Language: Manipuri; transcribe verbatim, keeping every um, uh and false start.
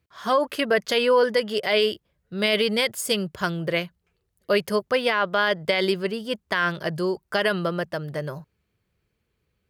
ꯍꯧꯈꯤꯕ ꯆꯌꯣꯜꯗꯒꯤ ꯑꯩ ꯃꯦꯔꯤꯅꯦꯠꯁꯤꯡ ꯐꯪꯗ꯭ꯔꯦ, ꯑꯣꯏꯊꯣꯛꯄ ꯌꯥꯕ ꯗꯦꯂꯤꯕꯔꯤꯒꯤ ꯇꯥꯡ ꯑꯗꯨ ꯀꯔꯝꯕ ꯃꯇꯝꯗꯅꯣ?